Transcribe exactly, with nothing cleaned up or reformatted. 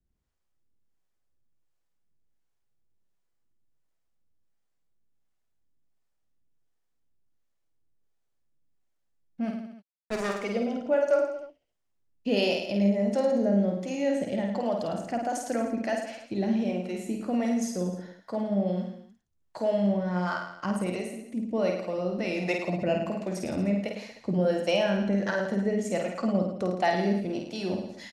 Mm, pues es que yo me acuerdo que en ese entonces las noticias eran como todas catastróficas y la gente sí comenzó como, como a hacer ese tipo de cosas de, de comprar compulsivamente como desde antes, antes del cierre como total y definitivo.